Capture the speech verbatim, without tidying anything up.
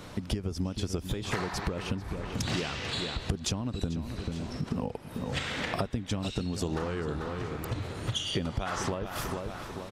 give as much as a facial expression. Yeah, yeah. But Jonathan, no, no. I think Jonathan was a lawyer in a past life.